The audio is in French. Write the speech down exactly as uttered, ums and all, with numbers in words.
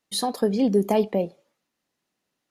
centre-ville de Taipei.